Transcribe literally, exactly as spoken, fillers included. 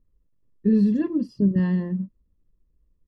Üzülür müsün yani?